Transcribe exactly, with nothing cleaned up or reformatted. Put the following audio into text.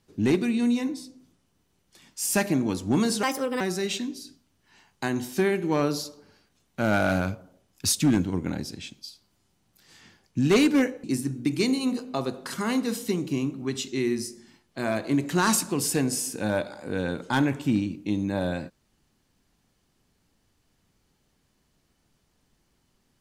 labor unions. Second was women's rights organizations. And third was uh, student organizations. Labor is the beginning of a kind of thinking which is, uh, in a classical sense, uh, uh, anarchy in uh,